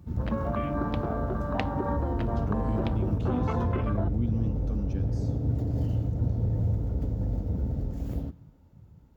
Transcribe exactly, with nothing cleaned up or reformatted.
Wilmington Jets.